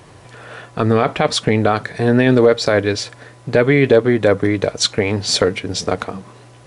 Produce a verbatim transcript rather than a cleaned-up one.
On the laptop screen dock, and the name of the website is w w w dot screen surgeons dot com.